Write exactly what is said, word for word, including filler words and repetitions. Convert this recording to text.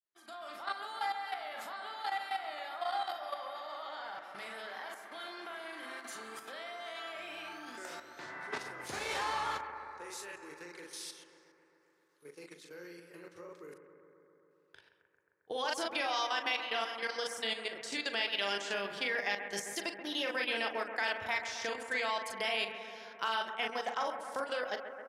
What's up, y'all? I'm Maggie Dawn. You're listening to the Maggie Dawn Show here at the Civic Media Radio Network. Got a packed show for y'all today. Um, and without further ado,